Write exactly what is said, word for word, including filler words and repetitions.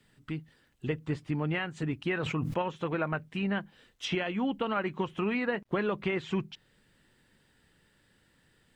Le testimonianze di chi era sul posto quella mattina ci aiutano a ricostruire quello che è successo.